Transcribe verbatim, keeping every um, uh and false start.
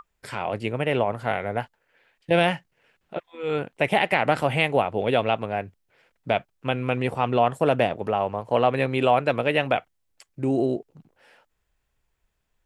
ข่าวจริงก็ไม่ได้ร้อนขนาดนั้นนะใช่ไหมเออแต่แค่อากาศบ้านเขาแห้งกว่าผมก็ยอมรับเหมือนกันแบบมันมันมีความร้อนคนละแบบกับเรามั้งของเรามันยังมีร้อนแต่มันก็ยังแบบดู